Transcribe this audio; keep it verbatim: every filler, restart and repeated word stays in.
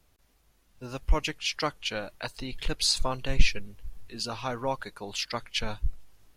The project structure at the Eclipse Foundation is a hierarchical structure.